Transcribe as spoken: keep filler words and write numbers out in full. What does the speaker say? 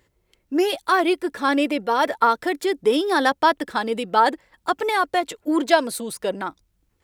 में हर इक खाने दे बाद आखर च देहीं आह्‌ला भत्त खाने दे बाद अपने आपै च ऊर्जा मसूस करनां।